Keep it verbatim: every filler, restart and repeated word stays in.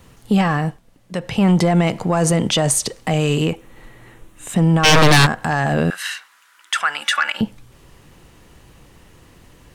Yeah, the pandemic wasn't just a phenomena of twenty twenty.